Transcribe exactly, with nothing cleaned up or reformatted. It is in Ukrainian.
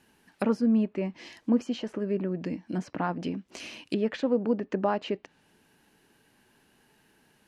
розуміти, ми всі щасливі люди, насправді. І якщо ви будете бачити